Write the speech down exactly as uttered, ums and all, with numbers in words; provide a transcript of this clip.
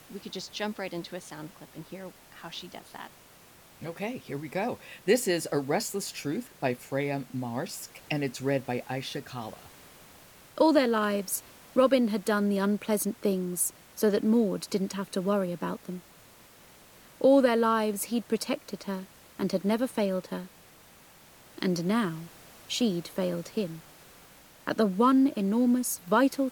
we could just jump right into a sound clip and hear how she does that. Okay, here we go. This is A Restless Truth by Freya Marske, and it's read by Aisha Kala. All their lives, Robin had done the unpleasant things so that Maud didn't have to worry about them. All their lives he'd protected her and had never failed her. And now she'd failed him. At the one enormous, vital